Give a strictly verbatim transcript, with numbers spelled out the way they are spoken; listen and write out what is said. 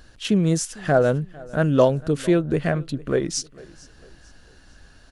She missed Helen and longed to fill the empty place.